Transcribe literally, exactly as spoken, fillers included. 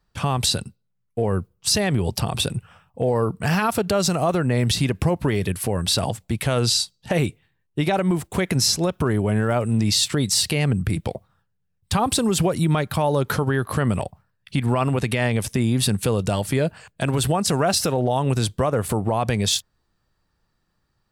Thompson or Samuel Thompson or half a dozen other names he'd appropriated for himself because, hey, you got to move quick and slippery when you're out in these streets scamming people. Thompson was what you might call a career criminal. He'd run with a gang of thieves in Philadelphia and was once arrested along with his brother for robbing a